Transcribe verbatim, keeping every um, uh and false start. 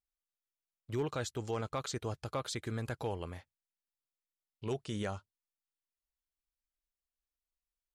Julkaistu vuonna kaksituhattakaksikymmentäkolme. Lukija